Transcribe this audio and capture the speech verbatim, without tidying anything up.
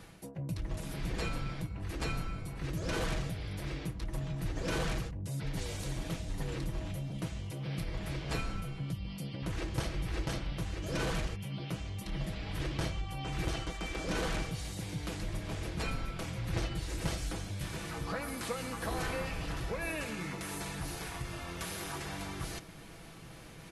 Crimson Carnage wins!